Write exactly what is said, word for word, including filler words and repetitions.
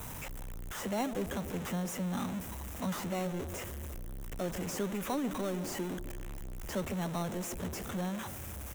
Should I break up with Johnson now, or should I wait? Okay, so before we go into talking about this particular